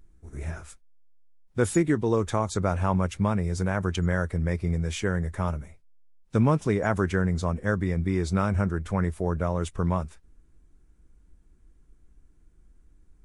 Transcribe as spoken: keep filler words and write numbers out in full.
what we have. The figure below talks about how much money is an average American making in this sharing economy. The monthly average earnings on Airbnb is nine hundred twenty-four dollars per month.